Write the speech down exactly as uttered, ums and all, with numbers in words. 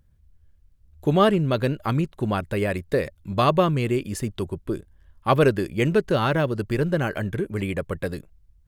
குமாரின் மகன் அமித் குமார் தயாரித்த பாபா மேரே இசைத் தொகுப்பு அவரது எண்பத்து ஆறாவது பிறந்த நாள் அன்று வெளியிடப்பட்டது.